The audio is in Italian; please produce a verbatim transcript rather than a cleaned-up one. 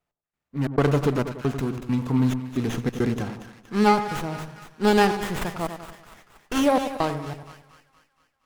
Mi ha guardato dall'alto con incommensurabile superiorità. No, tesoro, non è la stessa cosa. Io ho voglia.